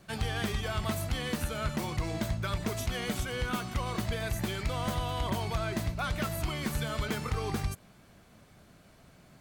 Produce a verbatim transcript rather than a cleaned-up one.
Я mocniej zachodu, dam huczniejszy akord pieśni nowej, a kad smysł земли brud.